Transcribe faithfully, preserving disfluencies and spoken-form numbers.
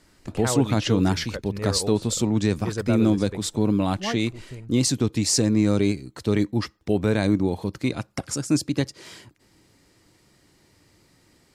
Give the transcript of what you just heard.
poslucháčov našich podcastov, to sú ľudia v aktívnom veku, skôr mladší. Nie sú to tí seniori, ktorí už poberajú dôchodky. A tak sa chcem spýtať,